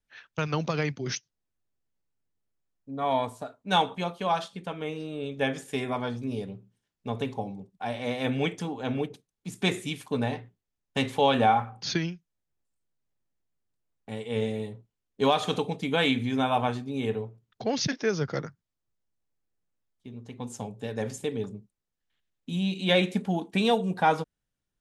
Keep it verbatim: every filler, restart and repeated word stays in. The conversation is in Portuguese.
pra não pagar imposto. Nossa. Não, pior que eu acho que também deve ser lavagem de dinheiro. Não tem como. É, é- é muito, é muito específico, né? Se a gente for olhar. Sim. É, é- Eu acho que eu tô contigo aí, viu, na lavagem de dinheiro. Com certeza, cara. Que não tem condição. De- Deve ser mesmo. E, e aí, tipo, tem algum caso